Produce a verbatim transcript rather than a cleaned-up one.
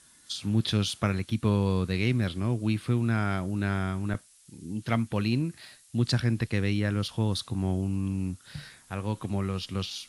muchos para el equipo de gamers, ¿no? Wii fue una, una, una, un trampolín, mucha gente que veía los juegos como un algo como los, los